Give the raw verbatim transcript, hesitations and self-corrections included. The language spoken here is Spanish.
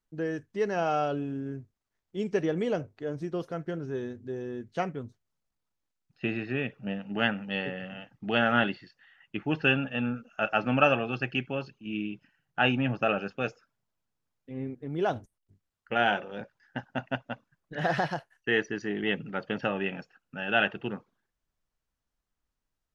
De, tiene al Inter y al Milan, que han sido dos campeones de, de Champions. Sí, sí, sí, eh, buen, eh, buen análisis. Y justo en, en- ha- has nombrado a los dos equipos y ahí mismo está la respuesta. En, en Milán. Claro, eh. Sí, sí, sí, bien, lo has pensado bien esto. Eh, dale, tu turno.